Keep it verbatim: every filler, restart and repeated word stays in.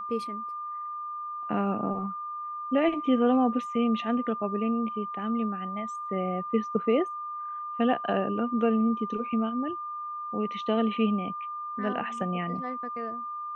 بيشنت. اه اه. لا انتي طالما بصي مش عندك القابلية ان انتي تتعاملي مع الناس فيس تو فيس، فلا آه، الافضل ان انتي تروحي معمل وتشتغلي فيه هناك، ده اه انا الاحسن كنت يعني. شايفة كده.